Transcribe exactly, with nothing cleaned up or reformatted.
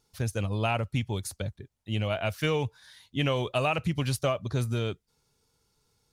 offense than a lot of people expected. You know, I, I feel, you know, a lot of people just thought because the